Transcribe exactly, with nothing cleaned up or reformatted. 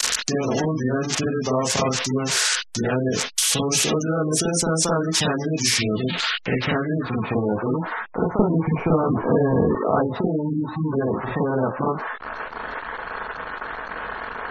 Yani onun dinamikleri daha farklı. Yani sonuçta önceden mesela sen sadece kendini düşünüyordun. E, kendini kontrol yapıyordun. O tabii ki şu an e, Ayşe İngilizce şeyler yapmak